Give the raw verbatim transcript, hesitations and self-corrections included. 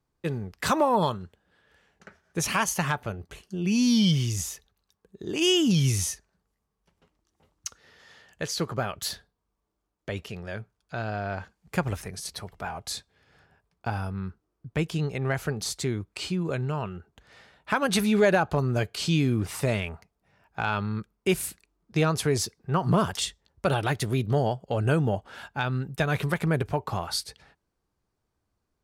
Come on. This has to happen. Please. Please. Let's talk about baking, though. Uh, a couple of things to talk about. Um, baking in reference to QAnon. How much have you read up on the Q thing? Um, if the answer is not much, but I'd like to read more or know more, um, then I can recommend a podcast.